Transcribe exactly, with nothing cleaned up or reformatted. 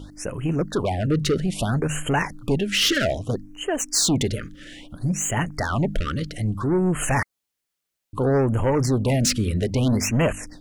So he looked around until he found a flat bit of shell that just suited him. He sat down upon it and grew fat. Gold holds Urdansky in the Danish myth.